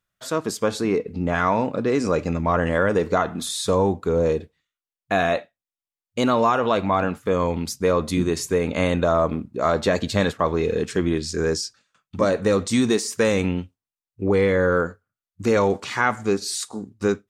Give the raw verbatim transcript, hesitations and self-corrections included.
stuff, especially nowadays, like in the modern era, they've gotten so good at, in a lot of like modern films, they'll do this thing. And um, uh, Jackie Chan is probably attributed to this, but they'll do this thing where they'll have the, the